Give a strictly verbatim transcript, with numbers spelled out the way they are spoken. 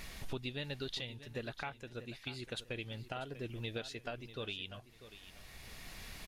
Dopo divenne docente della cattedra di fisica sperimentale dell'Università di Torino.